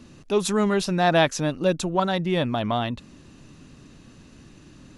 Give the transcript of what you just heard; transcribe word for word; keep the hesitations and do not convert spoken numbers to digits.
Those rumors and that accident led to one idea in my mind.